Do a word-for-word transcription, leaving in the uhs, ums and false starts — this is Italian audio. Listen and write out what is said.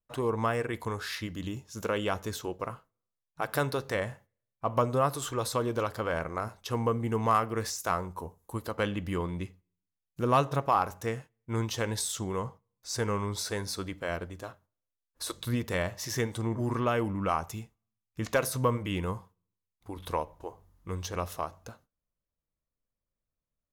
ormai irriconoscibili sdraiate sopra. Accanto a te, abbandonato sulla soglia della caverna, c'è un bambino magro e stanco, coi capelli biondi. Dall'altra parte non c'è nessuno, se non un senso di perdita. Sotto di te si sentono urla e ululati. Il terzo bambino, purtroppo, non ce l'ha fatta.